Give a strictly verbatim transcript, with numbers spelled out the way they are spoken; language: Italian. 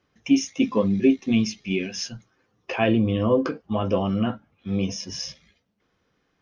Artisti con Britney Spears, Kylie Minogue, Madonna, misses